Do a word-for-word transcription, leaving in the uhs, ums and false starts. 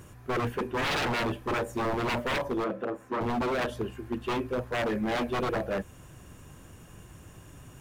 Per effettuare la respirazione la forza della trazione deve essere sufficiente a far emergere la testa.